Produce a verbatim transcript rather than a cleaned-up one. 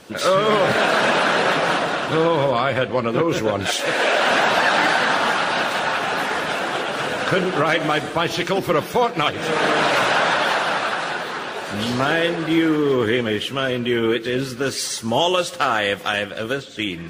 Oh, oh, I had one of those once. Couldn't ride my bicycle for a fortnight. Mind you, Hamish, mind you, it is the smallest hive I've ever seen.